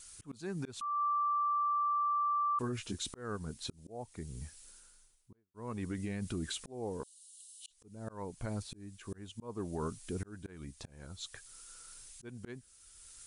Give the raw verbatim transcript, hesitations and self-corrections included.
It was in this first experiments in walking. Later on, he began to explore the narrow passage where his mother worked at her daily task. Then ventured